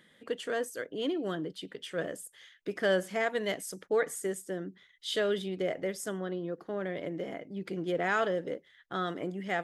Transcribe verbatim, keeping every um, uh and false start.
you could trust or anyone that you could trust, because having that support system shows you that there's someone in your corner and that you can get out of it, um, and you have